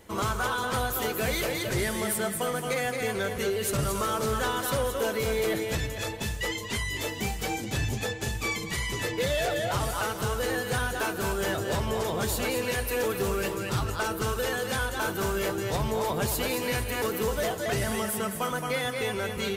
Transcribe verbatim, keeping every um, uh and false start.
प्रेम सपन कहती नथी शरमाळू जाशो करी आवता जोवे जाता जोवे ओमो हसीने तू जोवे आवता जोवे जाता जोवे ओमो हसीने तू जोवे प्रेम सपन कहती नथी।